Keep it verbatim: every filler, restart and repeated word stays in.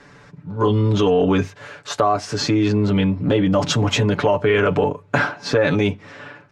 runs or with starts to seasons. I mean, maybe not so much in the Klopp era, but certainly